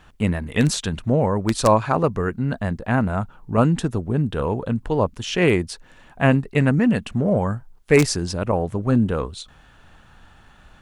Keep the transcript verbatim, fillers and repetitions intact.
In an instant more we saw Haliburton and Anna run to the window and pull up the shades, and in a minute more faces at all the windows.